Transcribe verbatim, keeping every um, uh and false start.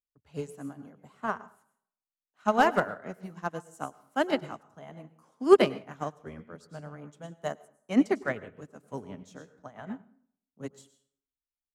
or pays them on your behalf. However, if you have a self-funded health plan, including a health reimbursement arrangement that's integrated with a fully insured plan, which